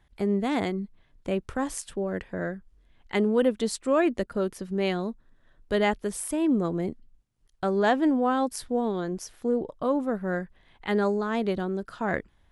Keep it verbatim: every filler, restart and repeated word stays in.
and then they pressed toward her and would have destroyed the coats of mail, but at the same moment eleven wild swans flew over her and alighted on the cart.